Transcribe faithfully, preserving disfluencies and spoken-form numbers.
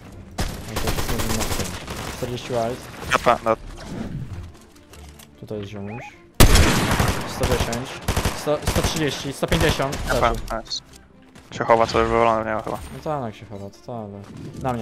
czterdzieści white. Kapa, no. Tutaj jest ziomuś. sto dziesięć. sto, sto trzydzieści, sto pięćdziesiąt. Kapa, nice. Się chowa, co już wywalone nie ma chyba. No tak, jak się chowa, to tak, ale... Na mnie.